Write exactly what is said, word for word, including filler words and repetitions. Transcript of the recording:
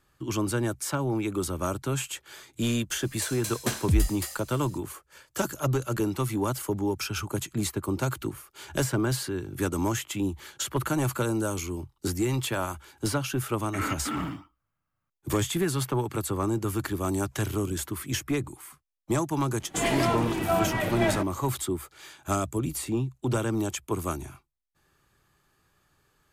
urządzenia całą jego zawartość i przypisuje do odpowiednich katalogów, tak aby agentowi łatwo było przeszukać listę kontaktów, es em esy, wiadomości, spotkania w kalendarzu, zdjęcia, zaszyfrowane hasła. Właściwie został opracowany do wykrywania terrorystów i szpiegów. Miał pomagać służbom w wyszukiwaniu zamachowców, a policji udaremniać porwania.